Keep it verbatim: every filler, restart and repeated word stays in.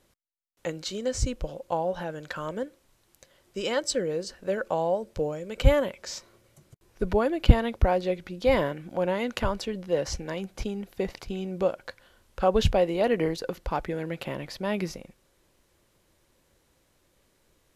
and Gina Seipel all have in common? The answer is they're all boy mechanics. The Boy Mechanic project began when I encountered this nineteen fifteen book, published by the editors of Popular Mechanics magazine.